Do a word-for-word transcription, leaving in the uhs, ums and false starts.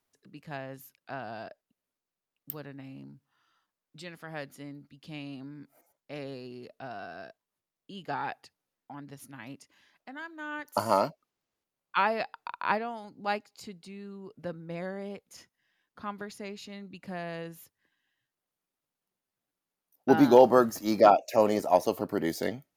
because uh, what a name, Jennifer Hudson became a uh, EGOT on this night, and I'm not. Uh huh. I I don't like to do the merit conversation because Whoopi um, Goldberg's EGOT Tony is also for producing.